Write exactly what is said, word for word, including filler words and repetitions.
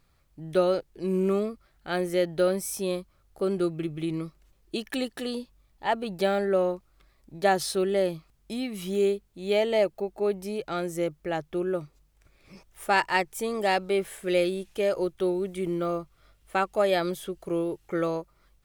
nu anze donsien kondo bliblinu. Iklikli Abidjan lo Jasolɛ Ivie yɛlɛ kokodi anzɛ plateau lɔ. Fa atinga be flɛyi kɛ otowu du nord fa kɔyam su klɔ